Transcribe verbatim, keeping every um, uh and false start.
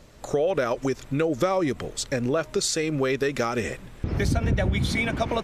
crawled out with no valuables and left the same way they got in. It's something that we've seen a couple of